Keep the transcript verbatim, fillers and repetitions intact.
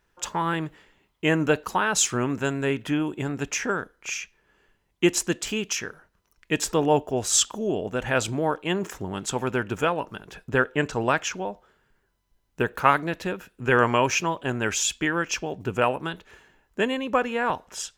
time in the classroom than they do in the church. It's the teacher, it's the local school that has more influence over their development, their intellectual, their cognitive, their emotional, and their spiritual development than anybody else.